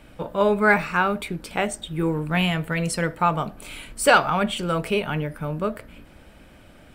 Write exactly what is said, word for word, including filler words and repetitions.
Over how to test your RAM for any sort of problem. So I want you to locate on your Chromebook